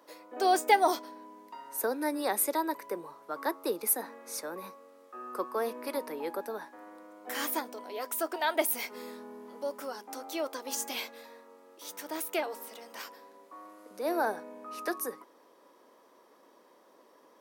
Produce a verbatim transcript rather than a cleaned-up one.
どうしても。そんなに焦らなくても分かっているさ、少年。ここへ来るということは母さんとの約束なんです。僕は時を旅して人助けをするんだ。では一つ